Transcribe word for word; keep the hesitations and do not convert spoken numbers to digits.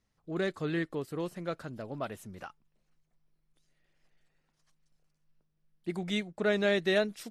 오래 걸릴 것으로 생각한다고 말했습니다. 미국이 우크라이나에 대한